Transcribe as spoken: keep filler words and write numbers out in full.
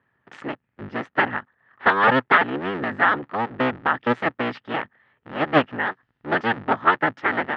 جس طرح ہمارے تعلیمی نظام کو بے باکی سے پیش کیا، یہ دیکھنا مجھے بہت اچھا لگا۔